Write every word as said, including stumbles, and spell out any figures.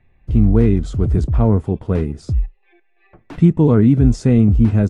waves with his powerful plays. People are even saying he has